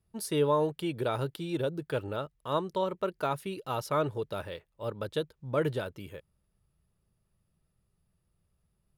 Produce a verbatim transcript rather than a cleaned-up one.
इन सेवाओं की ग्राहकी रद्द करना आम तौर पर काफी आसान होता है और बचत बढ़ जाती है।